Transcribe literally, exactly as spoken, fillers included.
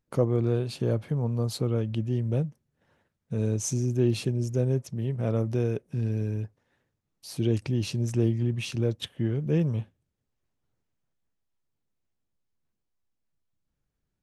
Böyle şey yapayım, ondan sonra gideyim ben. Ee, sizi de işinizden etmeyeyim. Herhalde e, sürekli işinizle ilgili bir şeyler çıkıyor, değil mi?